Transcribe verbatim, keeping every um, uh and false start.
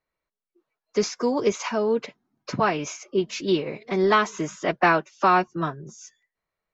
The school is held twice each year and lasts about five months.